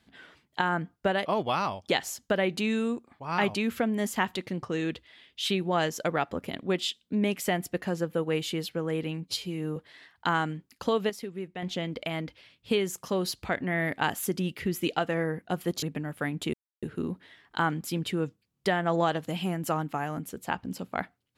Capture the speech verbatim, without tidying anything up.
Um, but I, oh wow, yes, but I do, wow. I do from this have to conclude she was a replicant, which makes sense because of the way she is relating to um, Clovis, who we've mentioned, and his close partner uh, Sadiq, who's the other of the two we've been referring to, who um, seem to have done a lot of the hands-on violence that's happened so far.